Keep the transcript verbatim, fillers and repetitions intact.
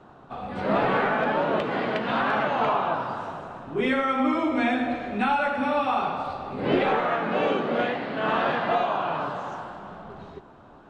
We are a movement, not a cause. We are a movement, not a cause.